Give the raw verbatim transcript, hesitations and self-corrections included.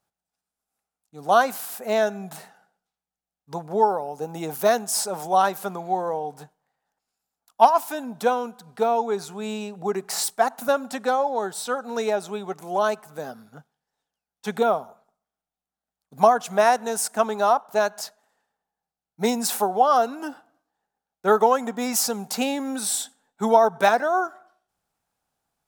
Your life and the world and the events of life and the world often don't go as we would expect them to go, or certainly as we would like them to go. With March Madness coming up, that means, for one, there are going to be some teams who are better